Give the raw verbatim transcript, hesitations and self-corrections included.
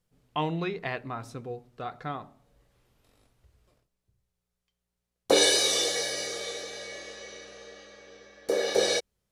only at my symbol dot com.